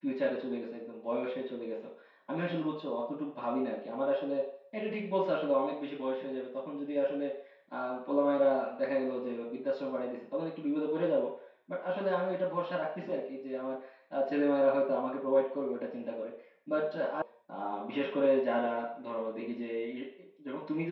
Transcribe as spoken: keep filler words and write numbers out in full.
ফিউচারে চলে গেছো, একদম বয়সে চলে গেছো। আমি আসলে বুঝছো অতটুক ভাবি না আর কি। আমার আসলে এটা ঠিক বলছো, আসলে অনেক বেশি বয়স হয়ে যাবে তখন যদি আসলে আহ পোলামায়েরা দেখা গেল যে বৃদ্ধাশ্রম পাঠিয়ে দিচ্ছে, তখন একটু বিপদে পড়ে যাব। বাট আসলে আমি এটা ভরসা রাখতেছি আর কি, যে আমার আহ, ছেলেমেয়েরা হয়তো আমাকে প্রোভাইড করবে ওটা চিন্তা করে। বাট বিশেষ করে যারা ধরো দেখি যে এই- যেমন তুমি